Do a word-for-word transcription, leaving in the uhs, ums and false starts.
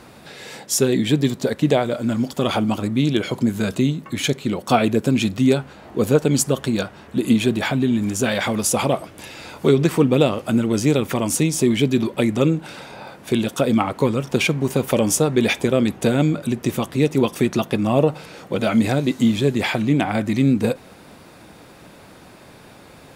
سيجدد التأكيد على أن المقترح المغربي للحكم الذاتي يشكل قاعدة جدية وذات مصداقية لإيجاد حل للنزاع حول الصحراء. ويضيف البلاغ أن الوزير الفرنسي سيجدد أيضا في اللقاء مع كولر تشبث فرنسا بالاحترام التام لاتفاقية وقف إطلاق النار ودعمها لإيجاد حل عادل دائم.